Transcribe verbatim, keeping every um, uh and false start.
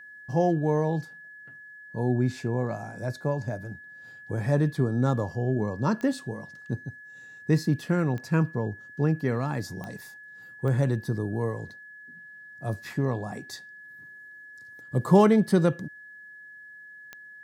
The whole world? Oh, we sure are. That's called heaven. We're headed to another whole world. Not this world. This eternal, temporal, blink your eyes life. We're headed to the world of pure light. According to the